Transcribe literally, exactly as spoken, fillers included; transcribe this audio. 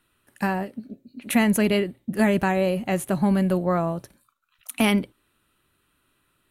uh, translated Garibare as the home in the world. And